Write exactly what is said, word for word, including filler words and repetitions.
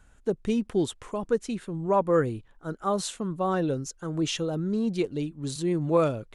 the people's property from robbery and us from violence, and we shall immediately resume work.